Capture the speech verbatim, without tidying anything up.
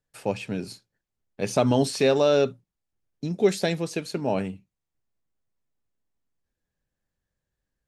Forte mesmo. Essa mão, se ela encostar em você, você morre.